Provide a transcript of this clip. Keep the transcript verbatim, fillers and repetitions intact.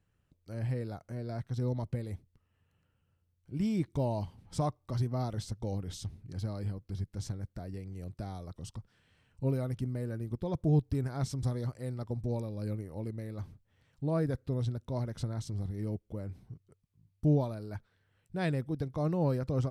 heillä, heillä ehkä se oma peli liikaa sakkasi väärissä kohdissa, ja se aiheutti sitten sen, että tämä jengi on täällä, koska oli ainakin meillä, niin kuin tuolla puhuttiin S M-sarjan ennakon puolella jo, niin oli meillä laitettuna sinne kahdeksan S M-sarjan joukkueen puolelle. Näin ei kuitenkaan ole, ja